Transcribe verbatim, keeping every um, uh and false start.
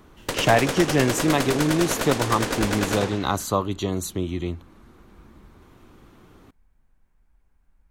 شریک جنسی مگه اون نیست که با هم پول میذارین از ساقی جنس میگیرین؟